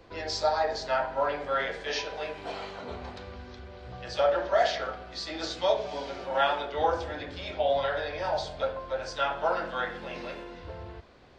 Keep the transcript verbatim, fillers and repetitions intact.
Inside is not burning very efficiently. It's under pressure. You see the smoke moving around the door through the keyhole and everything else, but, but it's not burning very cleanly.